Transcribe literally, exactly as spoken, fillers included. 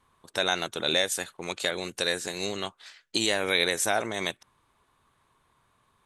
gusta la naturaleza, es como que hago un tres en uno y al regresar me meto